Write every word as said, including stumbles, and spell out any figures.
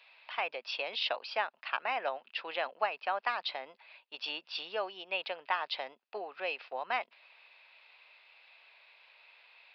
派的前首相卡麦隆出任外交大臣，以及极右翼内政大臣布瑞佛曼。